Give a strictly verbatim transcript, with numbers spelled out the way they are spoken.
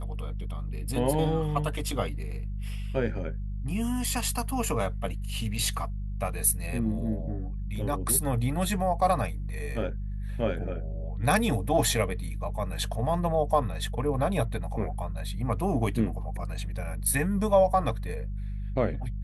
なことをやってたんで、全然畑違いで、はいはい。入社した当初がやっぱり厳しかったですね。うんうんうん、もう、Linux のリの字もわからないんで、はいはいはい、何をどう調べていいかわかんないし、コマンドもわかんないし、これを何やってるのかもわかんないし、今どう動いてるのかもわかんないし、みたいな、全部がわかんなくて、はい